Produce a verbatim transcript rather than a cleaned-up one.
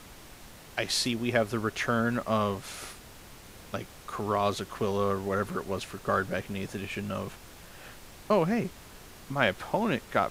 I see we have the return of, like, Karaz Aquila or whatever it was for Guard back in eighth edition of, oh, hey, my opponent got